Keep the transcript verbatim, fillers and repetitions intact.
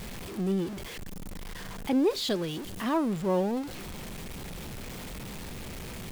need. Initially, our role